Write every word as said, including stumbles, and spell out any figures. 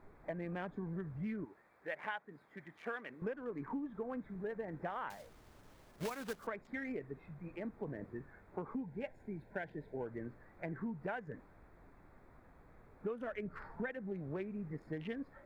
and the amount of review that happens to determine literally who's going to live and die. What are the criteria that should be implemented for who gets these precious organs and who doesn't? Those are incredibly weighty decisions